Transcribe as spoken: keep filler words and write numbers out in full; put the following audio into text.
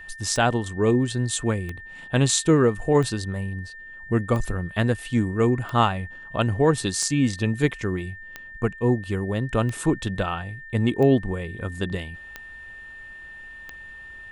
The saddles rose and swayed, and a stir of horses' manes, where Guthrum and a few rode high on horses seized in victory, but Ogier went on foot to die in the old way of the Dane.